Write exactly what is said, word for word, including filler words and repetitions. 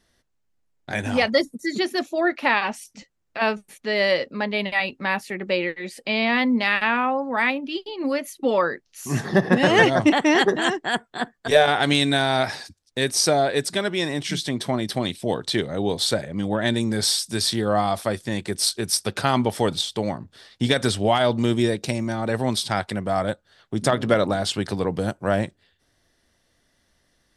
I know. Yeah, this, this is just a forecast of the Monday Night Master Debaters. And now Ryan Dean with sports. Yeah, I mean, uh, it's uh, it's going to be an interesting twenty twenty-four too, I will say. I mean, we're ending this this year off. I think it's it's the calm before the storm. You got this wild movie that came out. Everyone's talking about it. We talked about it last week a little bit, right?